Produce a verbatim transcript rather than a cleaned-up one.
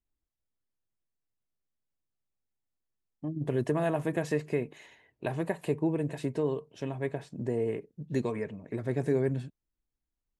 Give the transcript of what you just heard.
Mm, Pero el tema de las becas es que las becas que cubren casi todo son las becas de, de gobierno. Y las becas de gobierno